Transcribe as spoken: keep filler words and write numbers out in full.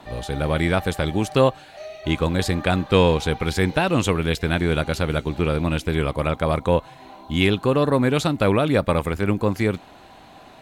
En la variedad está el gusto, y con ese encanto se presentaron sobre el escenario de la Casa de la Cultura de Monasterio la Coral Cabarcó y el Coro Romero Santa Eulalia para ofrecer un concierto